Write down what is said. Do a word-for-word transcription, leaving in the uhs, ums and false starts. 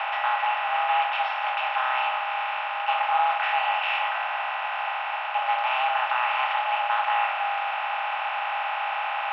matches the divine in all creation. In the name of our Heavenly Mother,